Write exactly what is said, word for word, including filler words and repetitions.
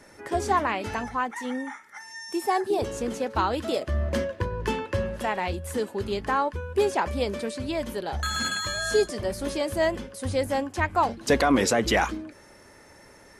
刻下来当花茎。第三片先切薄一点，再来一次蝴蝶刀，变小片就是叶子了。细致的苏先生，苏先生加工，这敢袂使食。